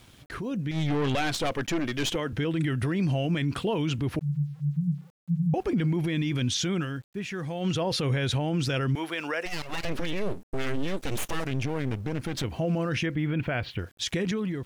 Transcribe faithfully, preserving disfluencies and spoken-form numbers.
could be your last opportunity to start building your dream home and close before hoping to move in even sooner. Fisher Homes also has homes that are move-in ready and waiting for you, where you can start enjoying the benefits of homeownership even faster. Schedule your